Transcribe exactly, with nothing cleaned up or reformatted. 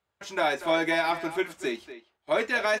Merchandise, Folge achtundfünfzig. Heute reist